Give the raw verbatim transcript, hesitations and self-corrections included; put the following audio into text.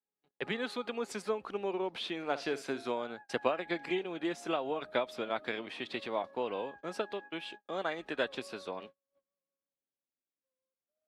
E bine, suntem în sezon cu numărul opt și în acest sezon se pare că Greenwood este la World Cup, să vedem dacă reușește ceva acolo, însă totuși, înainte de acest sezon,